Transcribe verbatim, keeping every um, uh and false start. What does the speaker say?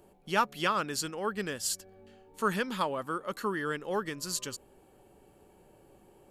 Yap Yan is an organist. For him, however, a career in organs is just